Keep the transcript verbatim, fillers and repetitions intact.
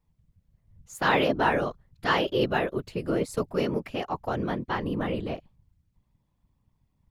চাৰে বাৰ। তাই এইবাৰ উঠি গৈ চকুৱে মুখে অকণমান পানী মাৰিলে।